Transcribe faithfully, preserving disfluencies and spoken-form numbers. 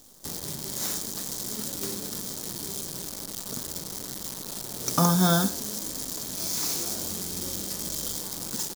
Uh huh.